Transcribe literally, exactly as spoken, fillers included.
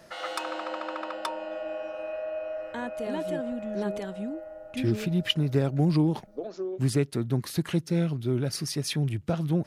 L'interview du L'interview du jour. Philippe Schneider, bonjour. Bonjour. Vous êtes donc secrétaire de l'association du pardon